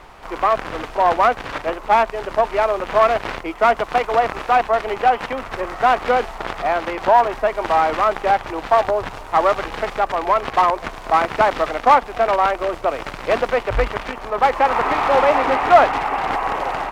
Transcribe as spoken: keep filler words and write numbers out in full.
Bounces on the floor once. There's a pass into Pogiano in the corner. He tries to fake away from Steinberg, and he does shoot. It is not good. And the ball is taken by Ron Jackson, who fumbles. However, it is picked up on one bounce by Steinberg. And across the center line goes Billy. Into Bishop. Bishop shoots from the right side of the free throw lane. It is good.